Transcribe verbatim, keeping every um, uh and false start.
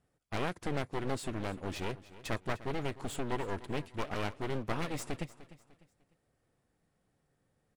Ayak tırnaklarına sürülen oje, çatlakları ve kusurları örtmek ve ayakların daha estetik